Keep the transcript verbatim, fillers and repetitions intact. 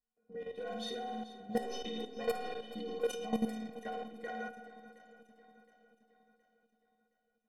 Menja ancians, molts tipus de baies i ocasionalment carn picada.